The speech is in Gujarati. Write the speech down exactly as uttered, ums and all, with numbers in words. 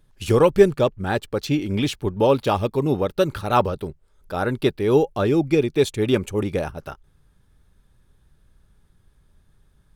યુરોપિયન કપ મેચ પછી ઇંગ્લિશ ફૂટબોલ ચાહકોનું વર્તન ખરાબ હતું કારણ કે તેઓ અયોગ્ય રીતે સ્ટેડિયમ છોડી ગયા હતા.